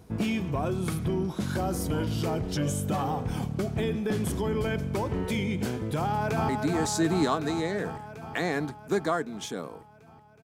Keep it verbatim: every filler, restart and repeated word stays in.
I vazduha sveža čista u edemskoj lepoti. Idea City on the air and The Garden Show.